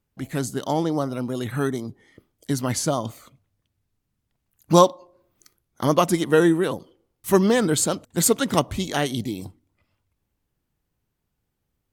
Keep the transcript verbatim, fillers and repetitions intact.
because the only one that I'm really hurting is myself. Well, I'm about to get very real. For men, there's some, there's something called P I E D.